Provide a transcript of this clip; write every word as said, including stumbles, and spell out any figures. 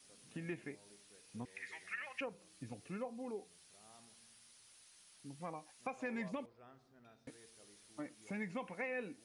qui les fait. Donc, ils ont plus leur job, ils ont plus leur boulot. Donc voilà, ça c'est un exemple. Ouais, c'est un exemple réel.